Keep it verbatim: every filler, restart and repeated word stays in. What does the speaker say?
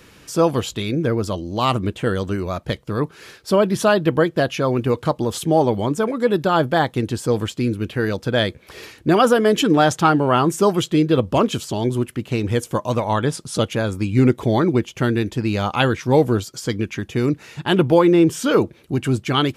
Silverstein. There was a lot of material to uh, pick through, so I decided to break that show into a couple of smaller ones, and we're going to dive back into Silverstein's material today. Now, as I mentioned last time around, Silverstein did a bunch of songs which became hits for other artists, such as The Unicorn, which turned into the uh, Irish Rovers signature tune, and A Boy Named Sue, which was Johnny